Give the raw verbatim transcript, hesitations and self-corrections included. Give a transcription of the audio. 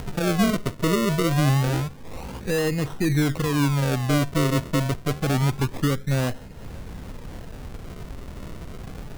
Але знаєте, коли йде війна, на сході України, до якої Росія безпосередньо причетна,